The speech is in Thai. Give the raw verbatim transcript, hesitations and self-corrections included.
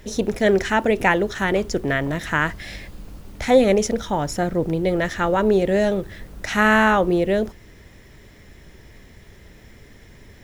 คิดเงินค่าบริการลูกค้าในจุดนั้นนะคะถ้าอย่างนั้นดิฉันขอสรุปนิดนึงนะคะว่ามีเรื่องข้าวมีเรื่อง